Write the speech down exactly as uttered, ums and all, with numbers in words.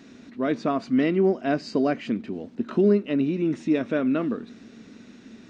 Writesoft's Manual S selection tool, the cooling and heating C F M numbers.